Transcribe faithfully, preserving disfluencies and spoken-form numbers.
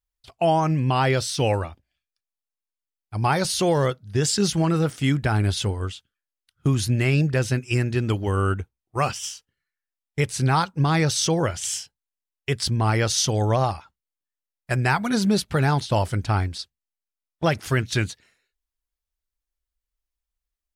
on Maiasaura. Now, Maiasaura, this is one of the few dinosaurs whose name doesn't end in the word Rus. It's not Maiasaurus. It's Maiasaura. And that one is mispronounced oftentimes. Like, for instance,